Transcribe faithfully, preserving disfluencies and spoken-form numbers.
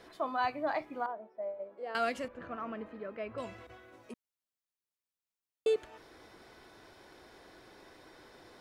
van maken. Het is wel echt hilarisch zijn. Ja, maar ik zet het gewoon allemaal in de video. Oké, okay, kom.